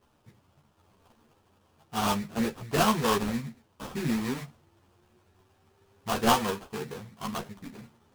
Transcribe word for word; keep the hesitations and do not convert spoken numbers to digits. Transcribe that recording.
Um, and it's downloading to my downloads folder on my computer.